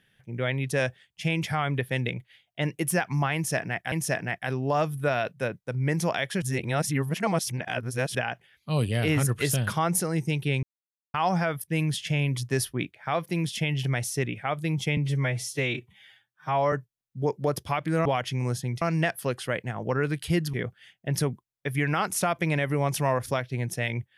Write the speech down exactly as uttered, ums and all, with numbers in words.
Do I need to change how I'm defending? And it's that mindset and I, mindset, and I, I love the the the mental exercise. You know, so your professional must possess that. Oh yeah, is, one hundred percent. Is constantly thinking, how have things changed this week? How have things changed in my city? How have things changed in my state? How are what what's popular watching and listening to on Netflix right now? What are the kids do? And so if you're not stopping and every once in a while reflecting and saying,